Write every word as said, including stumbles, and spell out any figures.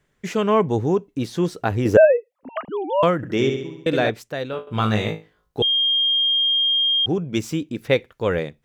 পলিউশ্যনৰ বহুত ইছ্যুছ আহি যায় মানুহৰ ডে টু ডে লাইফষ্টাইলত মানে বহুত বেছি ইফেক্ট কৰে